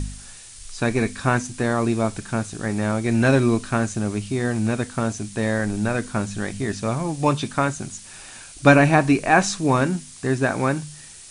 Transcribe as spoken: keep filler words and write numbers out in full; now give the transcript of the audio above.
So I get a constant there. I'll leave off the constant right now. I get another little constant over here, and another constant there, and another constant right here. So a whole bunch of constants. But I have the S one, there's that one,